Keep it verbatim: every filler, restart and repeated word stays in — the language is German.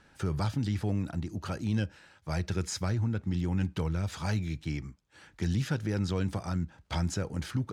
für Waffenlieferungen an die Ukraine weitere zweihundert Millionen Dollar freigegeben. Geliefert werden sollen vor allem Panzer und Flugabwehr.